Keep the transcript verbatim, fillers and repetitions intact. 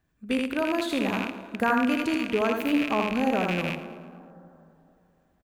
Vikramshila Gangetic dolphin ᱚᱵᱷᱚᱭᱟᱨᱚᱬᱭ